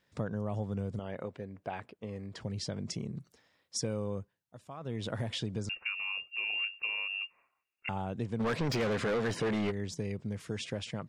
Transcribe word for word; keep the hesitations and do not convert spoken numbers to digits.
partner Rahul Vinod and I opened back in twenty seventeen. So our fathers are actually business. Uh, they've been working together for over thirty years. They opened their first restaurant